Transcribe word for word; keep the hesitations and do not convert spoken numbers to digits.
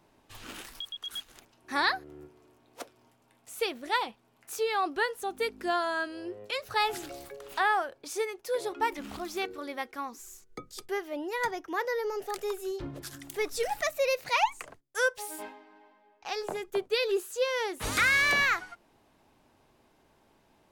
Hein? C'est vrai! Tu es en bonne santé comme... une fraise! Oh, je n'ai toujours pas de projet pour les vacances. Tu peux venir avec moi dans le monde fantasy. Peux-tu me passer les fraises? Oups! Elles étaient délicieuses! Ah!